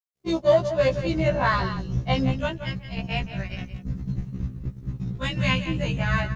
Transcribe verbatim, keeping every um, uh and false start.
You go to a funeral and you don't have a hairdress. When we are in the yard,